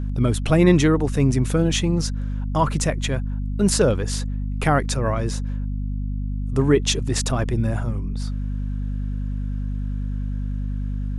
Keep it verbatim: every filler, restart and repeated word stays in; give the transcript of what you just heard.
The most plain and durable things in furnishings, architecture, and service characterize the rich of this type in their homes.